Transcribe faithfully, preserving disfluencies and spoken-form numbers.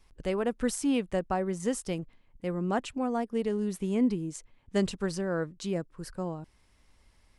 but they would have perceived that by resisting, they were much more likely to lose the Indies than to preserve Guipúzcoa.